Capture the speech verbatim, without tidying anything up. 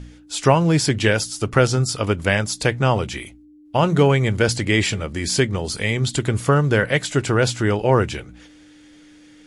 strongly suggests the presence of advanced technology. Ongoing investigation of these signals aims to confirm their extraterrestrial origin,